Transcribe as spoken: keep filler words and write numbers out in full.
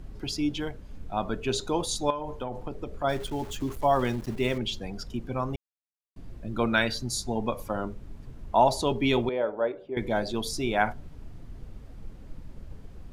procedure, uh, but just go slow. Don't put the pry tool too far in to damage things. Keep it on the and go nice and slow but firm. Also be aware right here, guys, you'll see after